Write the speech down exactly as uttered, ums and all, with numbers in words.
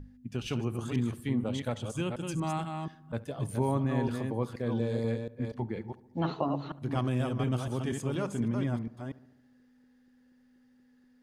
יותר שם רווחים יפים והשקעה תחזיר את עצמה, לתיאבון לחברות כאלה מתפוגג. נכון. וגם הרבה מהחברות הישראליות, אני מניח,